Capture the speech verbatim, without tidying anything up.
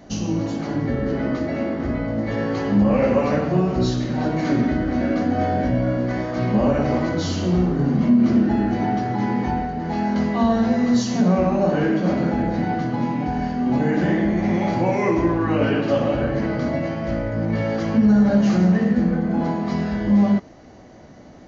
My heart was captured, my heart surrendered. I spent a lifetime waiting for the right time. Then I turned in.